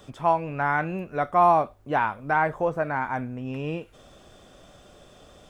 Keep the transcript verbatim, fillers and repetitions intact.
ช่องนั้นแล้วก็อยากได้โฆษณาอันนี้